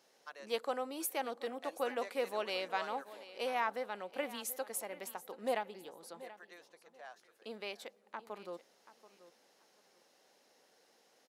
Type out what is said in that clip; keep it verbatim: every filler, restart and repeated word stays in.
Gli economisti hanno ottenuto quello che volevano e avevano previsto che sarebbe stato meraviglioso. Invece ha prodotto